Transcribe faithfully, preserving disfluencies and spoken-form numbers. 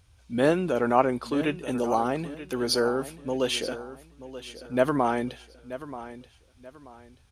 Men that are not included in the line, the reserve, militia. Never mind. Never mind. Never mind.